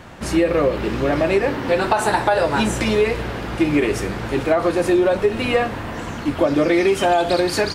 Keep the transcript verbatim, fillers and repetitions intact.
Cierro de ninguna manera. Que no pasen las palomas. Impide que ingresen. El trabajo se hace durante el día y cuando regresa al atardecer